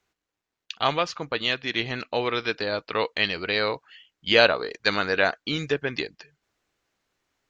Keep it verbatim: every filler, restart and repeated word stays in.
Ambas compañías dirigen obras de teatro en hebreo y árabe de manera independiente.